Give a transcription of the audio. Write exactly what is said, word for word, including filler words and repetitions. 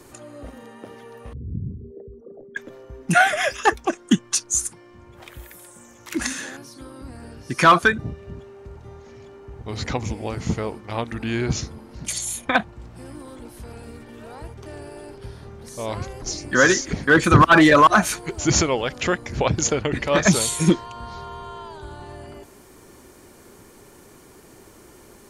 you, just... you comfy? Most comfortable I've felt in a hundred years. Oh, it's, you ready? You ready for the ride of your life? Is this an electric? Why is that no car sound?